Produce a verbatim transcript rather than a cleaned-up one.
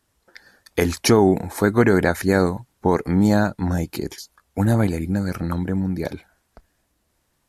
El show fue coreografiado por Mia Michaels, una bailarina de renombre mundial.